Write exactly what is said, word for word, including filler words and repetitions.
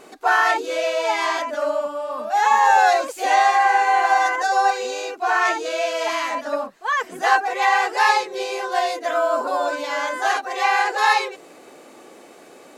Поеду, ой, сяду и поеду. Запрягай, милый друг, я запрягай.